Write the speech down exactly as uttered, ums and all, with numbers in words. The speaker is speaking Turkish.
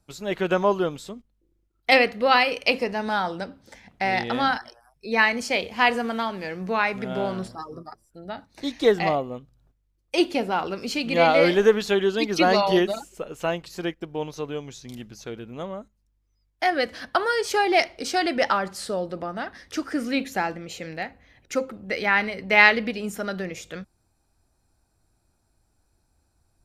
Musun ek ödeme alıyor musun? Evet, bu ay ek ödeme aldım. Ee, İyi. ama yani şey, her zaman almıyorum. Bu ay bir bonus Ha. aldım aslında. İlk kez mi Ee, aldın? ilk kez aldım. İşe Ya öyle gireli de bir söylüyorsun ki üç yıl sanki oldu. sa- sanki sürekli bonus alıyormuşsun gibi söyledin ama. Evet, ama şöyle şöyle bir artısı oldu bana. Çok hızlı yükseldim işimde. Çok de- yani değerli bir insana dönüştüm.